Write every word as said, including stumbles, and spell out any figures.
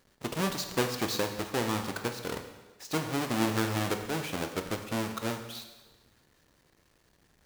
The Countess placed herself before Monte Cristo, still holding in her hand a portion of the perfumed corpse.